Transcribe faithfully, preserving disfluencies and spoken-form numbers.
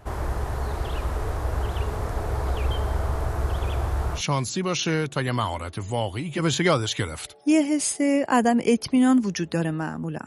شانسی باشه تا یه مهارت واقعی که بشه یادش گرفت. یه حس عدم اطمینان وجود داره معمولا.